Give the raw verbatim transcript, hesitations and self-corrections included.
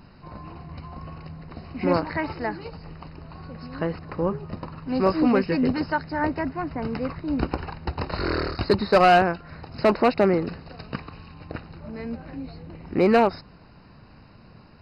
Je moi. stresse là. Stresse toi. Mais je m'en si, fous, moi je le fais. Je sortir un quatre points, ça me déprime. Si tu seras cent points, je t'emmène. Même plus. Mais non.